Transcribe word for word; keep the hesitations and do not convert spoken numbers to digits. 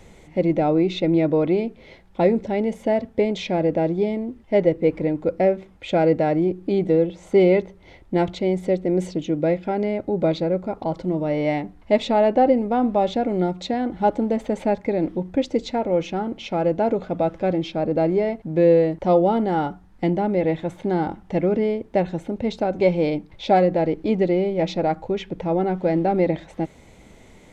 Herî dawî şemiya borî qayûmtayînê ser pênc şaredariyên hedefê kirin ku ev şaredarî Îdir, Sêrt, navçeyên Sêrtê Misr û Bayxanê û bajaroka Altınovayê ye. Hev şaredarên van bajar û navçeyan hatin desteserkirin û piştî çar rojan şaredar û xebatkarên şaredariyê bi tawana endamê rêxistina terorê derxistin pêş dadgehê. Şaredarê Îdirê Yaşar Akkuş bi tawana ku endamê rêxistina